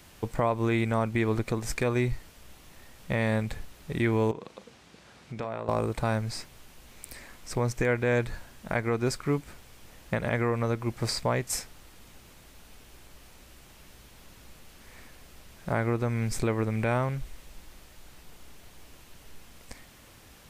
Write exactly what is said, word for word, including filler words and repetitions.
will probably not be able to kill the skelly, and you will die a lot of the times. So once they are dead, aggro this group and aggro another group of smites. Aggro them and sliver them down.